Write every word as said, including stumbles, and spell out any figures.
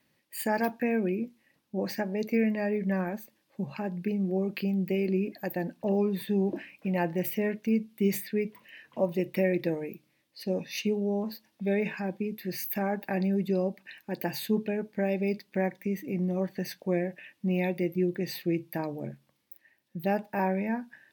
Sarah Perry was a veterinary nurse who had been working daily at an old zoo in a deserted district of the territory, so she was very happy to start a new job at a super private practice in North Square near the Duke Street Tower. That area